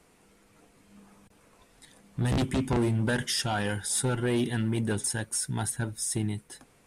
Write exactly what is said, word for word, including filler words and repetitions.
Many people in Berkshire, Surrey and Middlesex must have seen it.